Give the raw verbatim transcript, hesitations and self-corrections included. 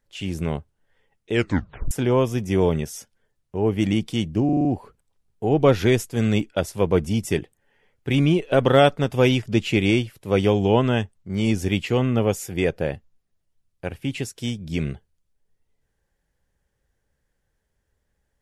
Чизно. Это слезы Дионис. О великий дух! О божественный освободитель! Прими обратно твоих дочерей в твое лоно неизреченного света. Орфический гимн.